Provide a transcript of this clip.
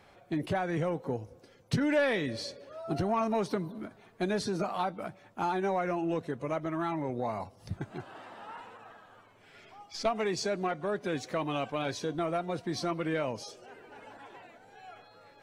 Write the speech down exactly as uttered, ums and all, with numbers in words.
in Kathy Hochul. Two days until one of the most, and this is, the, I, I know I don't look it, but I've been around a little while. Somebody said my birthday's coming up, and I said, no, that must be somebody else.